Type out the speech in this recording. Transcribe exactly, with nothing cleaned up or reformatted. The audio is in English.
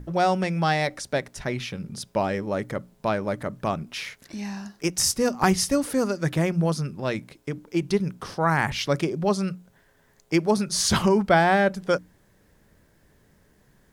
overwhelming my expectations by like a by like a bunch. Yeah. It's still I still feel that the game wasn't like it it didn't crash. Like it wasn't it wasn't so bad that